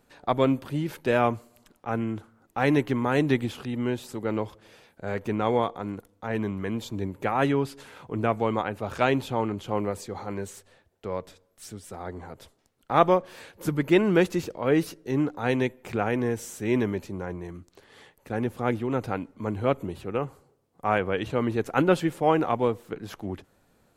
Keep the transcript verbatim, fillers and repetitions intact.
aber ein Brief, der an eine Gemeinde geschrieben ist, sogar noch äh, genauer an einen Menschen, den Gaius. Und da wollen wir einfach reinschauen und schauen, was Johannes dort zu sagen hat. Aber zu Beginn möchte ich euch in eine kleine Szene mit hineinnehmen. Kleine Frage, Jonathan, man hört mich, oder? Ah, weil ich höre mich jetzt anders wie vorhin, aber ist gut.